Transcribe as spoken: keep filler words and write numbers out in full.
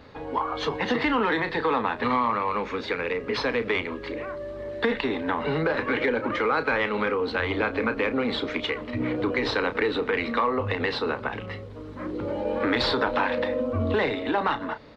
Ma so, e perché non lo rimette con la madre? No, no, non funzionerebbe, sarebbe inutile. Perché no? Beh, perché la cucciolata è numerosa, il latte materno è insufficiente. Duchessa l'ha preso per il collo e messo da parte. Messo da parte? Lei, la mamma?